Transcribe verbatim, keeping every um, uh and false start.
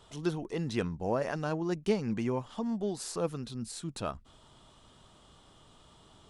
little Indian boy, and I will again be your humble servant and suitor.